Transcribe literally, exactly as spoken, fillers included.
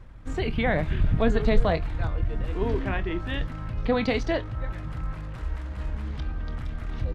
Sit here. What does it taste like? Ooh, can I taste it? Can we taste it?